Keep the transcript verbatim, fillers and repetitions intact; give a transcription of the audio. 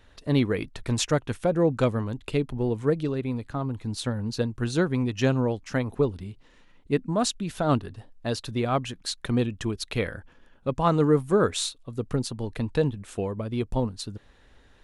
At any rate, to construct a federal government capable of regulating the common concerns and preserving the general tranquility, it must be founded, as to the objects committed to its care, upon the reverse of the principle contended for by the opponents of the